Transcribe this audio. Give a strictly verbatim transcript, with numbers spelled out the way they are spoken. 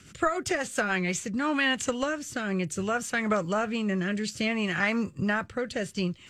protest song. I said, no, man, it's a love song. It's a love song about loving and understanding. I'm not protesting.